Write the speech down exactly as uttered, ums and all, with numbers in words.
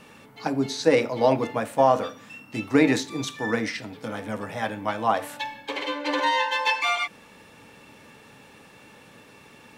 I would say, along with my father, the greatest inspiration that I've ever had in my life.